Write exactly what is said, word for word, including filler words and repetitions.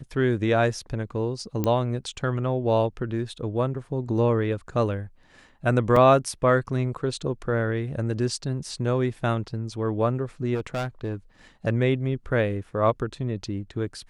through the ice pinnacles along its terminal wall produced a wonderful glory of color, and the broad, sparkling crystal prairie and the distant snowy fountains were wonderfully attractive and made me pray for opportunity to experience